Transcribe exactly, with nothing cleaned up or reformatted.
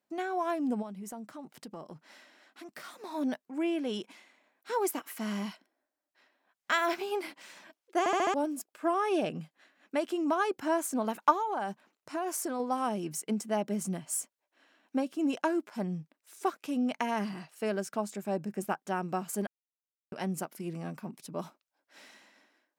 Now I'm the one who's uncomfortable. And come on, really, how is that fair? I mean, they're the ones prying, making my personal life, our personal lives into their business, making the open fucking air feel as claustrophobic as that damn bus, and ends up feeling uncomfortable.